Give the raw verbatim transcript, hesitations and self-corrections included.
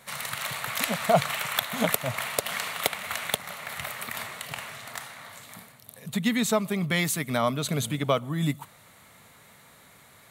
To give you something basic now, I'm just going to speak about really